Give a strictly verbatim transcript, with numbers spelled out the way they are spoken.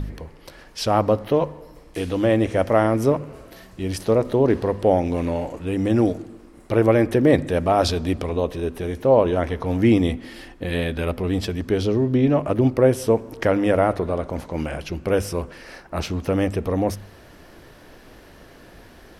Sabato e domenica a pranzo i ristoratori propongono dei menù prevalentemente a base di prodotti del territorio, anche con vini eh, della provincia di Pesaro Urbino, ad un prezzo calmierato dalla Confcommercio, un prezzo assolutamente promozionale.